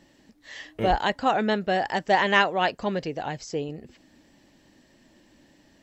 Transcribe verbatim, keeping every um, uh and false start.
But mm. I can't remember an outright comedy that I've seen.